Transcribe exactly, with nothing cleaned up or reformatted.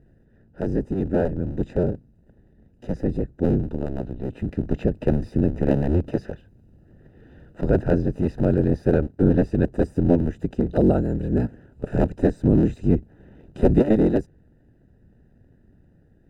Hazreti İbrahim'in bıçağı kesecek boyun bulamadı diyor. Çünkü bıçak kendisine direneni keser. Fakat Hazreti İsmail Aleyhisselam öylesine teslim olmuştu ki Allah'ın emrine, öyle bir teslim olmuştu ki kendi eliyle